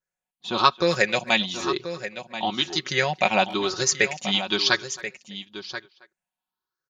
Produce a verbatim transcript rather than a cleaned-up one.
Ce rapport est normalisé en multipliant par la dose respective de chaque